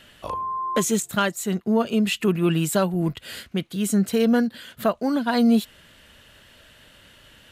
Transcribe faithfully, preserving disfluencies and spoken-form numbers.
Es ist dreizehn Uhr im Studio Lisa Huth. Mit diesen Themen verunreinigt